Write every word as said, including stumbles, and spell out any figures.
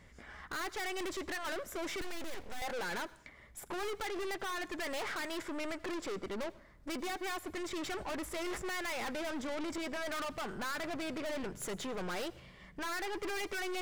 ആ ചടങ്ങിന്റെ ചിത്രങ്ങളും സോഷ്യൽ മീഡിയയിൽ വൈറലാണ്. സ്കൂളിൽ പഠിക്കുന്ന കാലത്ത് തന്നെ ഹനീഫ് മിമിക്രി ചെയ്തിരുന്നു. വിദ്യാഭ്യാസത്തിന് ശേഷം ഒരു സെയിൽസ്മാനായി അദ്ദേഹം ജോലി ചെയ്തതിനോടൊപ്പം നാടകവേദികളിലും സജീവമായി. നാടകത്തിലൂടെ തുടങ്ങിയ